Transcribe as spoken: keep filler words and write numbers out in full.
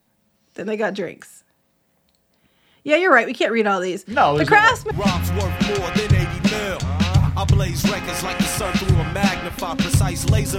Then they got drinks. Yeah, you're right. We can't read all these. No, the Craftsman. Rob's worth more than eighty mil. I blaze records like the sun through a magnified precise laser